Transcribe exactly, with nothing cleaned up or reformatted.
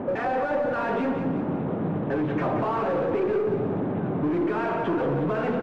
Ever, Sergeant, and his Kabbalah figures with regard to the money